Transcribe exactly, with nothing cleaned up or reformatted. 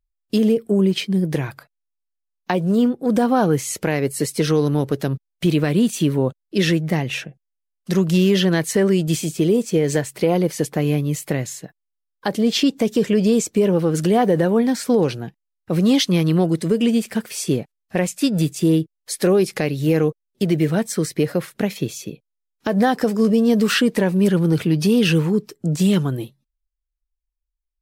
или уличных драк. Одним удавалось справиться с тяжелым опытом, переварить его и жить дальше. Другие же на целые десятилетия застряли в состоянии стресса. Отличить таких людей с первого взгляда довольно сложно. Внешне они могут выглядеть как все, растить детей, строить карьеру и добиваться успехов в профессии. Однако в глубине души травмированных людей живут демоны.